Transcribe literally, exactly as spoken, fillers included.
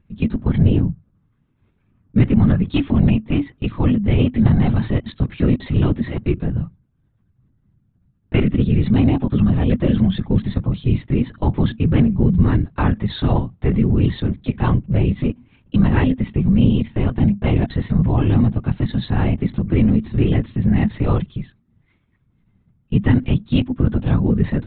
εκεί του Κορνίου. Με τη μοναδική φωνή της, η Holiday την ανέβασε στο πιο υψηλό της επίπεδο. Περιτριγυρισμένη από τους μεγαλύτερους μουσικούς της εποχής της, όπως η Benny Goodman, Artie Shaw, Teddy Wilson και Count Basie, η μεγάλη της στιγμή ήρθε όταν υπέγραψε συμβόλαιο με το Cafe Society στο Greenwich Village της Νέας Υόρκης. Ήταν εκεί που πρωτοτραγούδισε